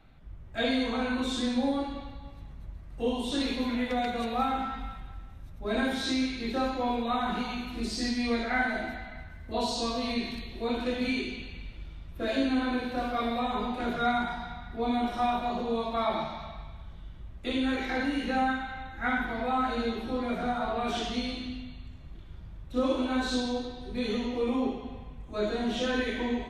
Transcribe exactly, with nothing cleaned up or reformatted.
أيها المسلمون، أوصيكم عباد الله ونفسي بتقوى الله في السر والعلن والصغير والكبير، فإن من اتقى الله كفاه ومن خافه وقاه. إن الحديث عن فضائل الخلفاء الراشدين تؤنس به القلوب وتنشرح